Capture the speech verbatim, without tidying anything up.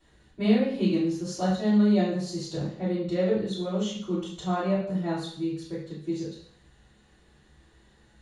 Mary Higgins, the slatternly younger sister, had endeavoured as well as she could to tidy up the house for the expected visit.